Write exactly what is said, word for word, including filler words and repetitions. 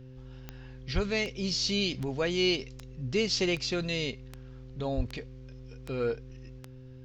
Je vais ici, vous voyez, désélectionner donc euh,